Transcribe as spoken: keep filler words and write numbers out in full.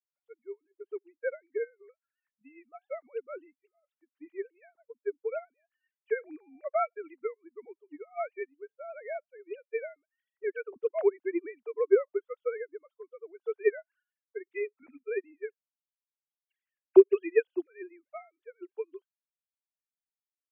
stagione questo Winter Angel di Massamo e Balini, la scrittrice iraniana contemporanea. C'è un, una parte del libro, un libro molto vivace di questa ragazza che viene a Teheran, e ho dovuto fare un riferimento proprio a questa storia che abbiamo ascoltato questa sera, perché lei dice tutto si riassume nell'infanzia, nel fondo